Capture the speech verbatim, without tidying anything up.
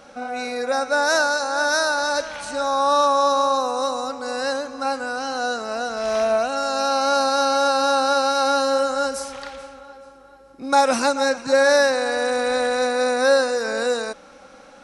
میرود جان من است مرهم دل